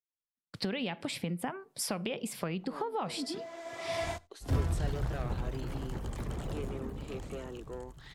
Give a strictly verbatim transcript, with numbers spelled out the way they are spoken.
który ja poświęcam sobie i swojej duchowości.